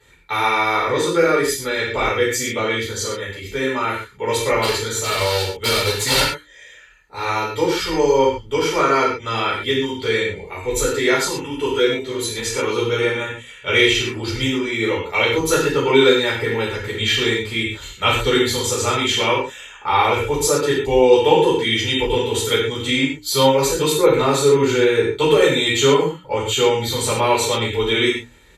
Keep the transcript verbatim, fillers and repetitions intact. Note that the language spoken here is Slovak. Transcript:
a rozoberali sme pár vecí, bavili sme sa o nejakých témach, rozprávali sme sa o veľa veciach a došlo, došla rád na jednu tému a v podstate ja som túto tému, ktorú si dneska rozoberieme, riešil už minulý rok, ale v podstate to boli len nejaké moje také myšlienky, nad ktorými som sa zamýšľal. Ale v podstate po tomto týždni, po tomto stretnutí som vlastne dospel k názoru, že toto je niečo, o čom by som sa mal s vami podeliť